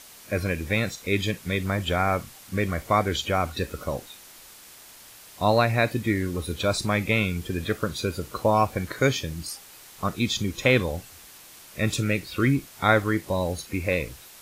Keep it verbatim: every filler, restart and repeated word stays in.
as an advanced agent made my job, made my father's job difficult. All I had to do was adjust my game to the differences of cloth and cushions on each new table, and to make three ivory balls behave.